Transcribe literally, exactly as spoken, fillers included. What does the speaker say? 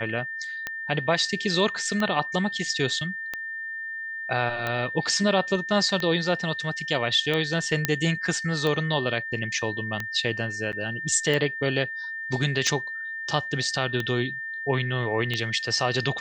öyle. Hani baştaki zor kısımları atlamak istiyorsun. Ee, O kısımları atladıktan sonra da oyun zaten otomatik yavaşlıyor. O yüzden senin dediğin kısmını zorunlu olarak denemiş oldum ben şeyden ziyade. Hani isteyerek böyle bugün de çok tatlı bir Stardew doy- oyunu oynayacağım işte sadece